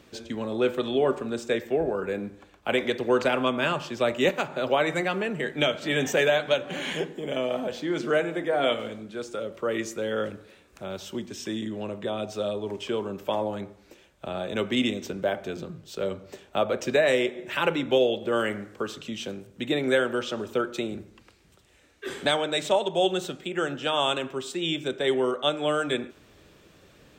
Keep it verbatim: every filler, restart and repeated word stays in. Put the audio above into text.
Do you want to live for the Lord from this day forward? And I didn't get the words out of my mouth. She's like, yeah, why do you think I'm in here? No, she didn't say that, but, you know, uh, she was ready to go, and just a uh, praise there. And uh, sweet to see one of God's uh, little children following uh, in obedience in baptism. So, uh, but today, how to be bold during persecution, beginning there in verse number thirteen. Now, when they saw the boldness of Peter and John and perceived that they were unlearned and